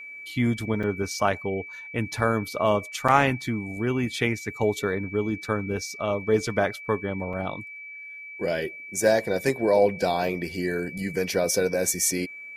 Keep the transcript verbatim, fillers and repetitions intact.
huge winner this cycle in terms of trying to really change the culture and really turn this uh, Razorbacks program around. Right. Zach, and I think we're all dying to hear you venture outside of the S E C.